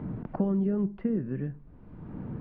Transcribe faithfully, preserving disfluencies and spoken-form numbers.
konjunktur